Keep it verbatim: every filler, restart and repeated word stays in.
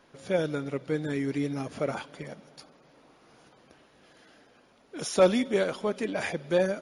فعلا ربنا يرينا فرح قيامته. الصليب يا إخوتي الأحباء